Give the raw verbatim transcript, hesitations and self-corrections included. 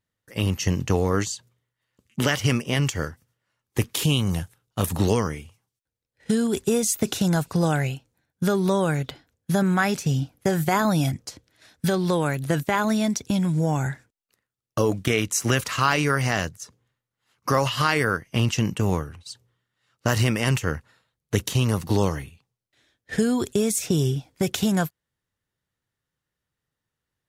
ancient doors. Let him enter, the King of glory. Who is the King of glory? The Lord, the mighty, the valiant, the Lord, the valiant in war. O gates, lift high your heads. Grow higher, ancient doors. Let him enter, the King of glory. Who is he, the King of